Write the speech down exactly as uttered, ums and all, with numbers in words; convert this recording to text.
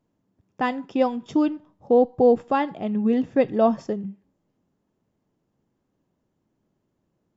Tan Keong Choon Ho Poh Fun and Wilfed Lawson